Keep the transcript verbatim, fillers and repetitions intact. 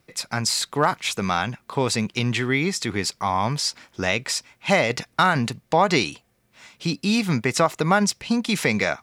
and scratched the man, causing injuries to his arms, legs, head, and body. He even bit off the man's pinky finger